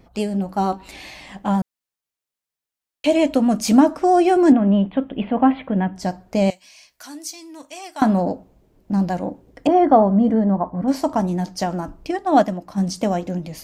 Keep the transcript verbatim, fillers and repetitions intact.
っていうのが、あけれども字幕を読むのにちょっと忙しくなっちゃって、肝心の映画の、なんだろう、映画を見るのがおろそかになっちゃうなっていうのはでも感じてはいるんです